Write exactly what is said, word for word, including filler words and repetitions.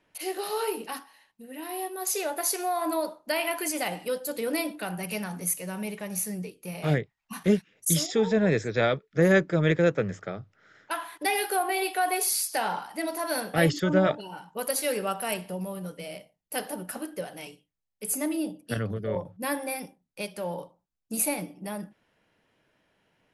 すごい。あ、羨ましい。私もあの、大学時代、よ、ちょっとよねんかんだけなんですけど、アメリカに住んでいて。はい。あ、え、一そ緒じゃないですか。うなんです。じゃあ、大学アメリカだったんですか？あ、大学アメリカでした。でも多分、あ、あやみさんの方一緒だ。が私より若いと思うので、た、多分被ってはない。え、ちなみに、なるいえっと、ほど。何年、えっと、にせん何、